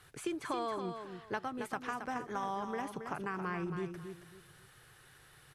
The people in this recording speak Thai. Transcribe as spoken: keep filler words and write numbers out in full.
สิ้นเชิงแล้วก็มีสภาพแวดล้อมและสุขอนามัยดี